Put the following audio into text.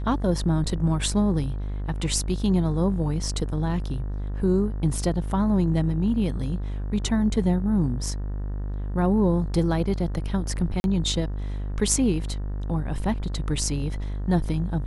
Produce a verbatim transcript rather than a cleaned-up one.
Athos mounted more slowly, after speaking in a low voice to the lackey, who, instead of following them immediately, returned to their rooms. Raoul, delighted at the Count's companionship, perceived, or affected to perceive, nothing of